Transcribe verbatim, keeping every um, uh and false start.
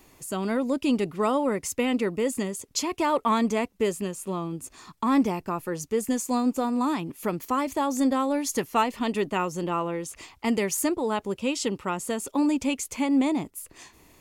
Owner looking to grow or expand your business? Check out OnDeck Business Loans. OnDeck offers business loans online from five thousand dollars to five hundred thousand dollars, and their simple application process only takes ten minutes.